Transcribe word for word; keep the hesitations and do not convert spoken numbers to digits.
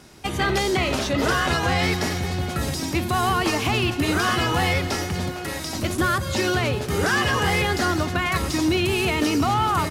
Examination, run away. Before you hate me, run away. It's not too late, run away and don't look back to me anymore.